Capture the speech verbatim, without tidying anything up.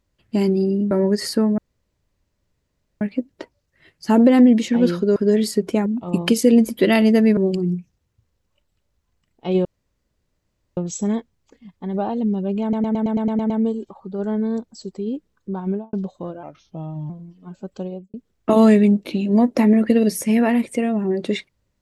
يعني بقى موجود في السوبر ماركت. ساعات بنعمل بيه شوربة ايوه. خضار خضار السوتيه عم- اه. الكيس اللي انتي بتقولي عليه ده بيبقى مميز. ايوه. بس انا انا بقى لما باجي اعمل خضار انا سوتيه بعمله على البخار. عارفه عارفه الطريقه دي. اه يا بنتي ماما بتعمله كده، بس هي بقالها كتير أوي ما عملتوش.